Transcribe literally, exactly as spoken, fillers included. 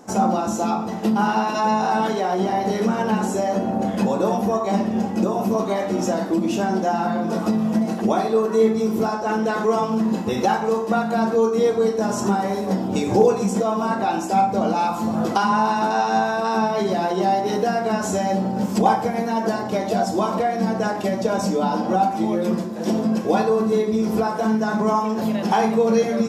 WhatsApp. Ay, ay, ay, the man I said, but don't forget, don't forget it's a cushion there. While O'Day flat on the ground, the dog look back at O'Day with a smile. He hold his stomach and start to laugh. Ay, ay, ay, the dog said, what kind of dog catchers, what kind of dog catchers you have brought here? While O'Day flat on the ground, I go there.